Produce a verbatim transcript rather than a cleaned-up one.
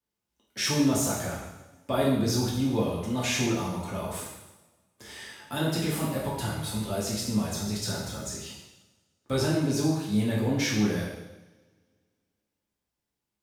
Schulmassaker, Biden besucht U-World nach Schulamoklauf. Ein Artikel von Epoch Times vom dreißigsten Mai zweitausendzweiundzwanzig. Bei seinem Besuch jener Grundschule